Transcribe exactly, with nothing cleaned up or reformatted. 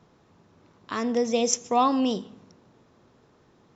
And this is from me.